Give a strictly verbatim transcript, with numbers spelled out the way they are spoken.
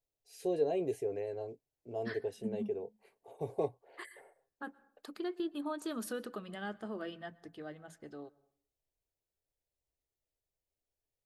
そうじゃないんですよね。なん、なんでか知んないけど。まあ、時々日本人もそういうとこ見習った方がいいなって気はありますけど、